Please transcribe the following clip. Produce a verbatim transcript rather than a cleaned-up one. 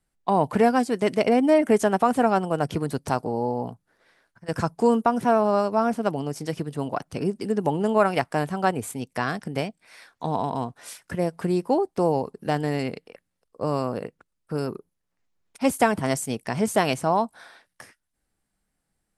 어, 그래가지고 내, 내, 맨날 그랬잖아. 빵 사러 가는 거나 기분 좋다고. 근데 가끔 빵 사, 빵을 사다 먹는 거 진짜 기분 좋은 것 같아. 이- 근데 먹는 거랑 약간 상관이 있으니까. 근데, 어, 어, 어. 그래, 그리고 또 나는, 어, 그 헬스장을 다녔으니까 헬스장에서